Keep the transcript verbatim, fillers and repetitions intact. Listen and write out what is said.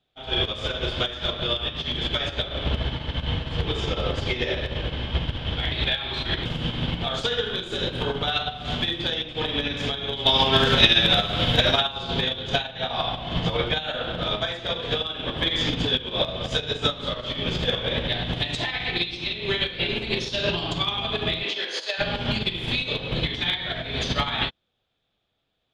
They will set the Spice Cup bill and chew the Spice Cup. So let's, uh, let's get at it. Alright, get down the street. Our singer's been sitting for about fifteen, twenty minutes, maybe a little longer, and uh, that allows us to be able to tag off. So we've got our uh, base coat done, and we're fixing to uh, set this up so our shooting is tailback. Yeah. And tagging means getting rid of anything that's sitting on top of it, making sure it's set up. You can feel it when you're tagging right, it's dry.